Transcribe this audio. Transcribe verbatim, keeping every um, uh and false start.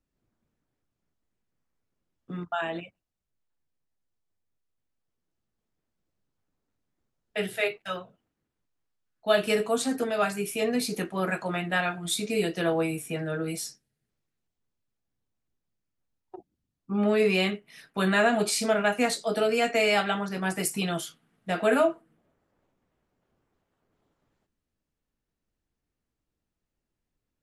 Vale, perfecto. Cualquier cosa tú me vas diciendo y si te puedo recomendar algún sitio, yo te lo voy diciendo, Luis. Muy bien. Pues nada, muchísimas gracias. Otro día te hablamos de más destinos. ¿De acuerdo?